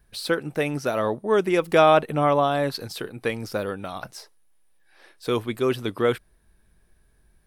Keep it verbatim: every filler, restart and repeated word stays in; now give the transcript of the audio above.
certain things that are worthy of God in our lives and certain things that are not. So if we go to the grocery